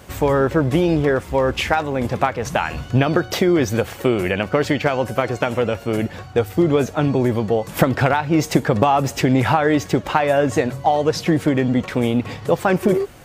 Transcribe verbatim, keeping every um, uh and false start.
for, for being here, for traveling to Pakistan. Number two is the food. And of course we traveled to Pakistan for the food. The food was unbelievable. From karahis to kebabs to niharis to payas and all the street food in between. You'll find food